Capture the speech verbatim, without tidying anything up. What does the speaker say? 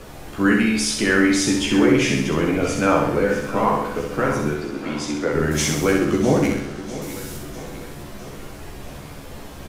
Pretty scary situation. Joining us now, Laird Cronk, the president of the B C Federation of Labour. Good morning.